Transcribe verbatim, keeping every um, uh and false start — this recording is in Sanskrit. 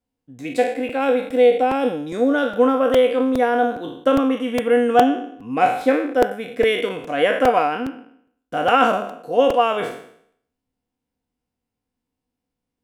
द्विचक्रिकाविक्रेता न्यूनगुणवदेकं यानम् उत्तममिति विवृण्वन् मह्यं तद्विक्रेतुं प्रयत्तवान् तदाहं कोपाविष्टः।